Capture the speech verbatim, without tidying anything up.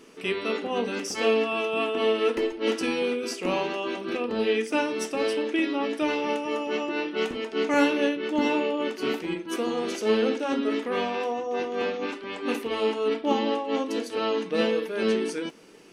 Keep the pollen stuck. The too strong of and stocks will be knocked down. Rain water feeds the soil and the crop. The flood waters drown the veggies in